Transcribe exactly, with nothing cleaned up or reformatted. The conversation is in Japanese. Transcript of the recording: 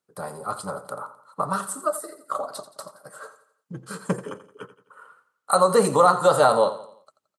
第二、秋菜だったら。まあ、松田聖子はちょっと。あの、ぜひご覧ください。あの、